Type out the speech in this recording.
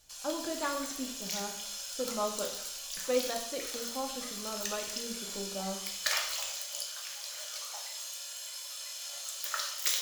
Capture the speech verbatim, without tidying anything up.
I will go down and speak to her, said Margaret. Grace left Dixon's half-witted manner might please the poor girl.